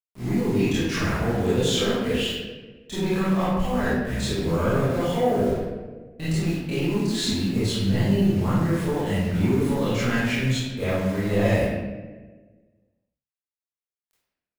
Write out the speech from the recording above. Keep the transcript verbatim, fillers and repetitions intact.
You need to travel with a circus, to become a part, as it were, of the whole, and to be able to see its many wonderful and beautiful attractions every day.